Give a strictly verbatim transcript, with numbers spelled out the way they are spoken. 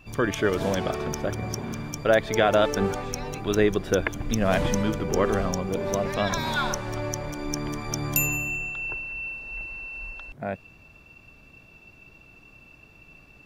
Pretty sure it was only about ten seconds. But I actually got up and was able to, you know, actually move the board around a little bit. It was a lot of fun. I